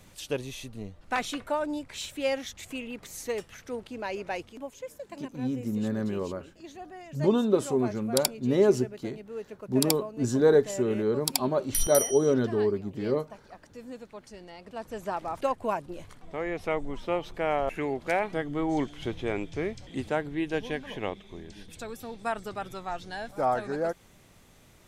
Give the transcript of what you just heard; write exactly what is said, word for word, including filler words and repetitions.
czterdzieści dni. Pasikonik, świerszcz, Philips, pszczółki, Mai Bajki. Bo wszyscy tak naprawdę iyi dinlenemiyorlar. Bunun da sonucunda ne yazık ki bunu üzülerek söylüyorum ama işler o yöne doğru gidiyor. Aktywny wypoczynek, place zabaw. Dokładnie. To jest augustowska pszczółka, jakby ul przecięty i tak widać jak w środku jest. Pszczoły są bardzo, bardzo ważne. Tak, jak